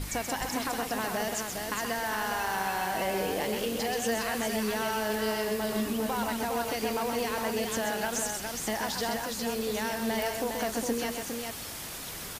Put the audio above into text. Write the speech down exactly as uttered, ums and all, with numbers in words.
سوف أتحدث على يعني إنجاز عملية مباركة وكريمة، وهي عملية غرس أشجار تجميلية ما يفوق ثلاثمائة